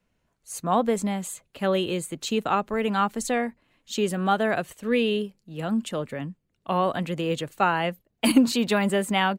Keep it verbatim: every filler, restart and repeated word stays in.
Small business. Kelly is the chief operating officer. She's a mother of three young children, all under the age of five, and she joins us now.